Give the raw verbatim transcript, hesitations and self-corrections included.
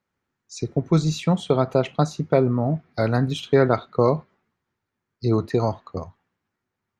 Ses compositions se rattachent principalement à l'industrial hardcore et au terrorcore.